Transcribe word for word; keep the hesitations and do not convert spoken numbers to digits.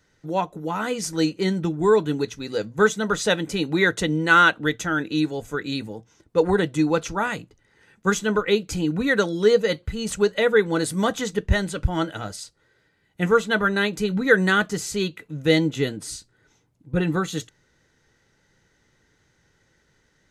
walk wisely in the world in which we live. Verse number seventeen, we are to not return evil for evil, but we're to do what's right. Verse number eighteen, we are to live at peace with everyone as much as depends upon us. In verse number nineteen, we are not to seek vengeance. But in verses